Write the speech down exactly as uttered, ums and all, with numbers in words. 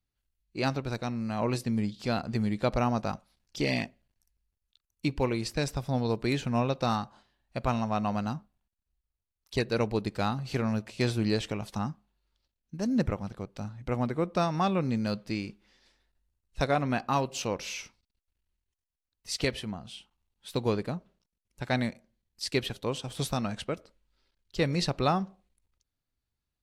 οι άνθρωποι θα κάνουν όλες δημιουργικά, δημιουργικά πράγματα και οι υπολογιστές θα αυτοματοποιήσουν όλα τα επαναλαμβανόμενα και ρομποτικά, χειρονακτικές δουλειές και όλα αυτά, δεν είναι η πραγματικότητα. Η πραγματικότητα μάλλον είναι ότι θα κάνουμε outsource τη σκέψη μας στον κώδικα, θα κάνει τη σκέψη αυτός, αυτός θα είναι ο expert και εμείς απλά